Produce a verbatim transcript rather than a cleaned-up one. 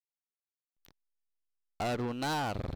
arunar